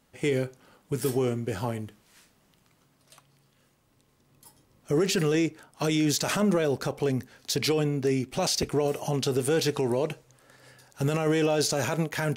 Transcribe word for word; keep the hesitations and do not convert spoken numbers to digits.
here with the worm behind. Originally I used a handrail coupling to join the plastic rod onto the vertical rod, and then I realised I hadn't counted